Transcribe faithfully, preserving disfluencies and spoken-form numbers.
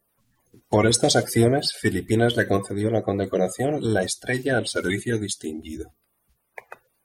Por estas acciones, Filipinas le concedió la condecoración la Estrella al Servicio Distinguido.